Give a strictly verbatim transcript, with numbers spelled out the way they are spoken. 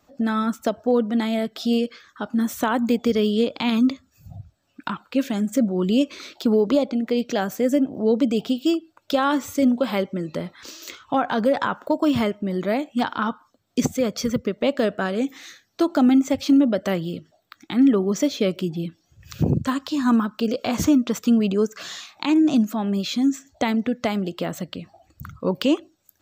अपना सपोर्ट बनाए रखिए, अपना साथ देते रहिए एंड आपके फ्रेंड्स से बोलिए कि वो भी अटेंड करिए क्लासेस एंड वो भी देखिए कि क्या इससे इनको हेल्प मिलता है। और अगर आपको कोई हेल्प मिल रहा है या आप इससे अच्छे से प्रिपेयर कर पा रहे हैं तो कमेंट सेक्शन में बताइए एंड लोगों से शेयर कीजिए, ताकि हम आपके लिए ऐसे interesting videos and informations time to time लेके आ सके। ओके।